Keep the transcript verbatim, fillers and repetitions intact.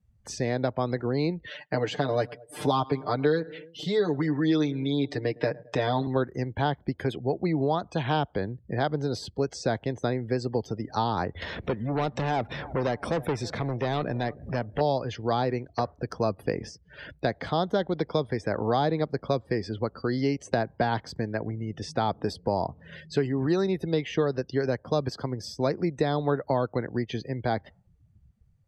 sand up on the green, and we're just kind of like flopping under it. Here, we really need to make that downward impact, because what we want to happen, it happens in a split second, it's not even visible to the eye, but you want to have where that club face is coming down and that, that ball is riding up the club face. That contact with the club face, that riding up the club face is what creates that backspin that we need to stop this ball. So you really need to make sure that your, that club is coming slightly downward arc when it reaches impact.